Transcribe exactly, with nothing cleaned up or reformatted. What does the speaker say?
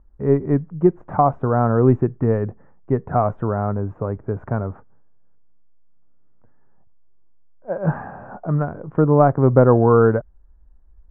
it, it gets tossed around, or at least it did get tossed around as like this kind of, uh, I'm not, for the lack of a better word,